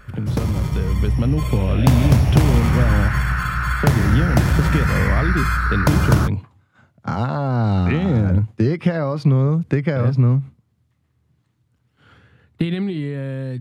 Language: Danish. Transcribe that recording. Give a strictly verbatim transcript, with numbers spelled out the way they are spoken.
Sådan at øh, hvis man nu får lige nu to hver så er det jævnt, så sker der jo aldrig en udtømning. Ah, det, det kan også noget. Det kan ja. også noget. Det er nemlig... Øh